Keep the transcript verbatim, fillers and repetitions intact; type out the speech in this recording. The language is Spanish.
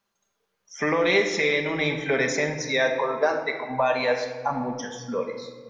Florece en una inflorescencia colgante con varias a muchas flores.